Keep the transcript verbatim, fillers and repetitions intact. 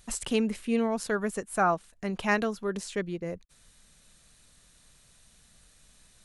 Next came the funeral service itself, and candles were distributed.